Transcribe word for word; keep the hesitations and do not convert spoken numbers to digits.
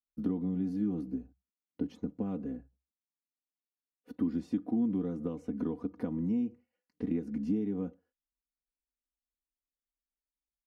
Дрогнули звезды, точно падая. В ту же секунду раздался грохот камней, треск дерева,